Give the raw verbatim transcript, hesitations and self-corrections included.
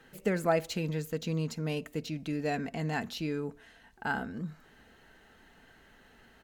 if there's life changes that you need to make, that you do them, and that you um,